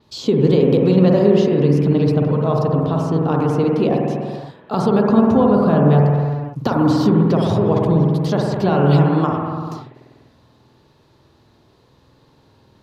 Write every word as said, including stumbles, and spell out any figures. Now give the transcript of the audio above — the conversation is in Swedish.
Tjurig. Vill ni veta hur tjurig så kan ni lyssna på ett avsnitt om passiv aggressivitet. Alltså om jag kommer på mig själv med att dammsuga hårt mot trösklar hemma.